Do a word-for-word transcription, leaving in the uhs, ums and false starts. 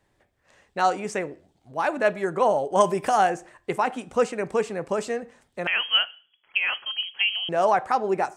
Now you say, why would that be your goal? Well, because if I keep pushing and pushing and pushing, and I know I probably got